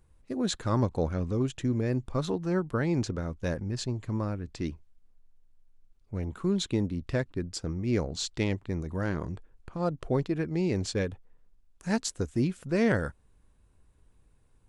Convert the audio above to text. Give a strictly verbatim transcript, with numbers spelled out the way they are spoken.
It was comical how those two men puzzled their brains about that missing commodity. When Coonskin detected some meal stamped in the ground, Pod pointed at me and said, "That's the thief there."